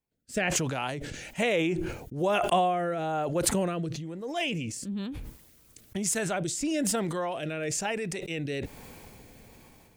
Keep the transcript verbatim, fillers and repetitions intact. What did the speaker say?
Satchel guy, hey, what are uh, what's going on with you and the ladies? Mm-hmm. And he says, I was seeing some girl, and I decided to end it.